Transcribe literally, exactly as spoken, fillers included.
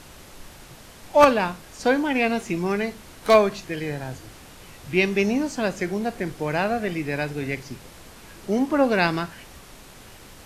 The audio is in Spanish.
Hola, soy Mariana Simone, coach de liderazgo. Bienvenidos a la segunda temporada de Liderazgo y Éxito, un programa